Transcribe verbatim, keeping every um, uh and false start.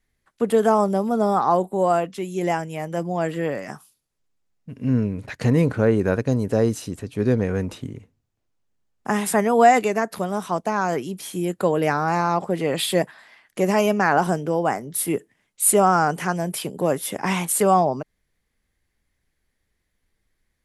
不知道能不能熬过这一两年的末日呀？嗯，他肯定可以的，他跟你在一起，他绝对没问题。哎，反正我也给他囤了好大的一批狗粮啊，或者是给他也买了很多玩具，希望他能挺过去。哎，希望我们。